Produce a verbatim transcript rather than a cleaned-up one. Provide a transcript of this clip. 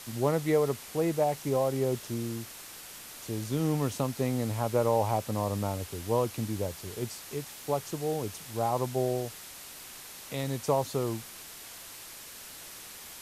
you want to be able to play back the audio to to Zoom or something and have that all happen automatically. Well, it can do that too. It's it's flexible, it's routable, and it's also